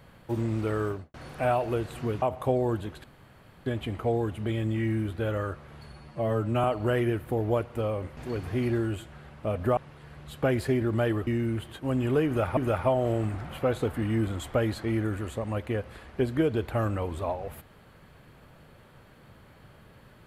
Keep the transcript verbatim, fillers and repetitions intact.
There are outlets with top cords, extension cords being used that are are not rated for what the with heaters uh, drop space heater may be used. When you leave the the home, especially if you're using space heaters or something like that, it's good to turn those off.